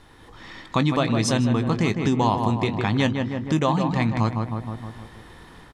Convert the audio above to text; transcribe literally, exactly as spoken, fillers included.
Có như vậy người dân mới có thể từ bỏ phương tiện cá nhân, từ đó hình thành thói